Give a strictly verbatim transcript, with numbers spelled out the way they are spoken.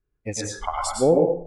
Is it possible?